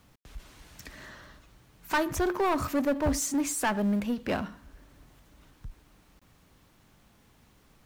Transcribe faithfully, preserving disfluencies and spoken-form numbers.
Faint o'r gloch fydd y bws nesaf yn mynd heibio?